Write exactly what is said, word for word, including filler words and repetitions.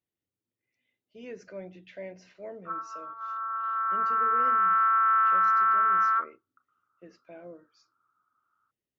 He is going to transform himself into the wind just to demonstrate his powers.